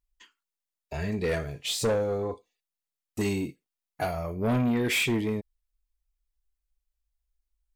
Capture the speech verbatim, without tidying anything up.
Nine damage. So the uh, one you're shooting